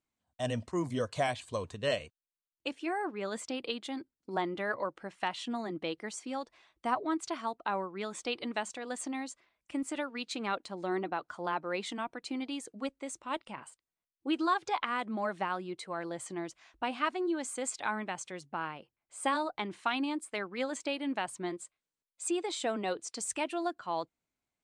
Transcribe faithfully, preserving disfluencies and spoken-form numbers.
and improve your cash flow today. If you're a real estate agent, lender, or professional in Bakersfield that wants to help our real estate investor listeners, consider reaching out to learn about collaboration opportunities with this podcast. We'd love to add more value to our listeners by having you assist our investors buy, sell, and finance their real estate investments. See the show notes to schedule a call.